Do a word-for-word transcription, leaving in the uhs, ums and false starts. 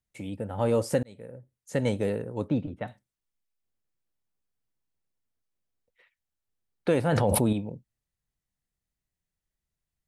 娶一个，然后又生了一个生了一个我弟弟这样。对，算同父异母。